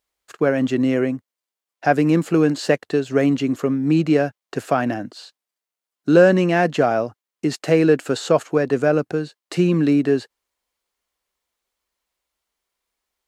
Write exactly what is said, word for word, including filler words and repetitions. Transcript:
software engineering, having influenced sectors ranging from media to finance. Learning Agile is tailored for software developers, team leaders,